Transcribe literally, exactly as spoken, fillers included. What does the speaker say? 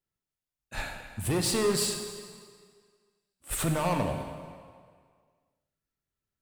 This is phenomenal.